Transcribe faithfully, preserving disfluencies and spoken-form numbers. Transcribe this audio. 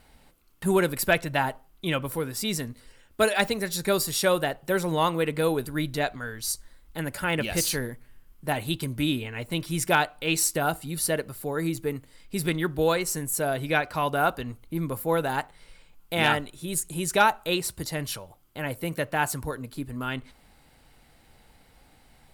Who would have expected that, you know, before the season? But I think that just goes to show that there's a long way to go with Reed Detmers and the kind of yes. pitcher that he can be. And I think he's got ace stuff. You've said it before. He's been he's been your boy since uh, he got called up and even before that. And yeah. he's he's got ace potential. And I think that that's important to keep in mind.